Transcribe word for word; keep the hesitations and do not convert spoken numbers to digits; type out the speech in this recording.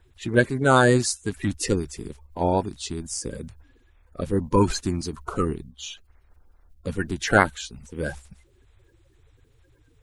She recognized the futility of all that she had said, of her boastings of courage, of her detractions of Ethne.